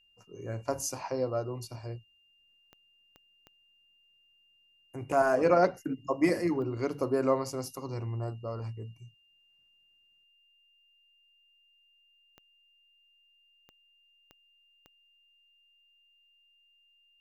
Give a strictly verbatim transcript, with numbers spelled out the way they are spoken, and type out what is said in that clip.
يعني فات صحية بقى دهون صحية. انت ايه رأيك في الطبيعي والغير طبيعي، اللي هو مثلا الناس تاخد هرمونات بقى والحاجات دي؟